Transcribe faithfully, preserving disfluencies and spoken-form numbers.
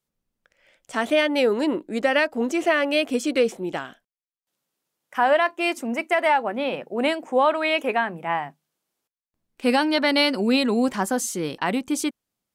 자세한 내용은 위다락 공지사항에 게시되어 있습니다. 가을학기 중직자대학원이 오는 구월 오일 개강합니다. 개강 예배는 오일 오후 다섯 시 아르유티씨